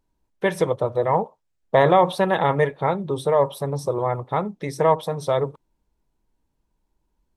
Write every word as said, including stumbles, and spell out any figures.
फिर से बता दे रहा हूँ। पहला ऑप्शन है आमिर खान, दूसरा ऑप्शन है सलमान खान, तीसरा ऑप्शन शाहरुख।